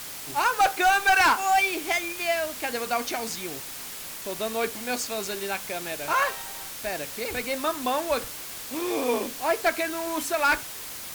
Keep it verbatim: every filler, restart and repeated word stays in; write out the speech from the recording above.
Ah, uma câmera! Oi, hello! Cadê? Vou dar um tchauzinho. Tô dando oi pros meus fãs ali na câmera. Ah! Pera, que? Peguei mamão aqui. Ai, tá caindo, sei lá.